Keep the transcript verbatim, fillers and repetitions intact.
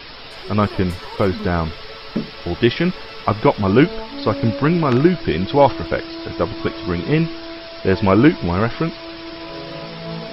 and I can close down Audition. I've got my loop, so I can bring my loop into After Effects. So double click to bring it in. There's my loop, my reference.